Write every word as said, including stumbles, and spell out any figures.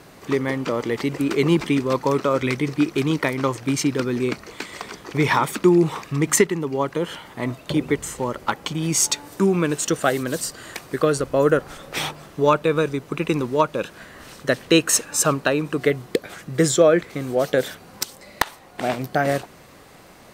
supplement or let it be any pre-workout or let it be any kind of B C A A, we have to mix it in the water and keep it for at least two minutes to five minutes, because the powder, whatever we put it in the water, that takes some time to get dissolved in water. My entire